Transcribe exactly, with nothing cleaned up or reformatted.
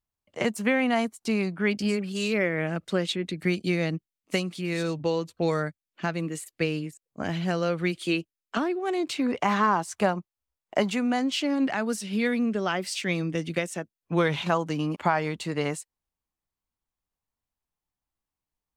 It's very nice to greet you here. A pleasure to greet you. And thank you both for having this space. Uh, hello, Ricky. I wanted to ask, um, and you mentioned, I was hearing the live stream that you guys had, were holding prior to this.